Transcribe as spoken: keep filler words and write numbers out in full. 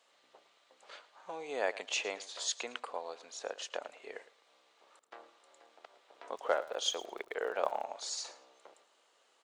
Oh yeah, I can change the skin colors and such down here. Oh crap, that's a weird ass.